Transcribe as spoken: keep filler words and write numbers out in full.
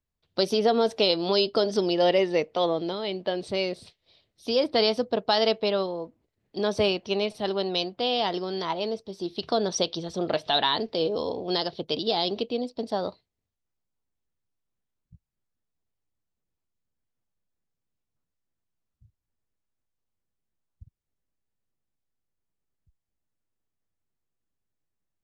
Pues sí somos que muy consumidores de todo, ¿no? Entonces, sí estaría súper padre, pero no sé, ¿tienes algo en mente? ¿Algún área en específico? No sé, quizás un restaurante o una cafetería. ¿En qué tienes pensado?